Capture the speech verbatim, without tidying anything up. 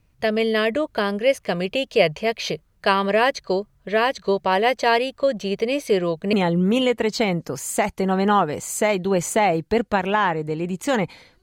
Tamil Nadu Congress committee के अध्यक्ष कामराज को राजगोपालाचारी को जीतने से रोकने al milletrecento sette nove nove sei due sei per parlare dell'edizione